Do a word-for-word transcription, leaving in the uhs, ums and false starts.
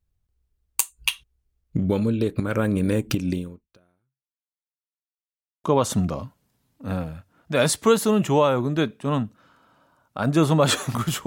Gbomulek marangine kil리우다. 가봤습니다. 예. 근데 에스프레소는 좋아요. 근데 저는 앉아서 마시는 걸 좋아해요.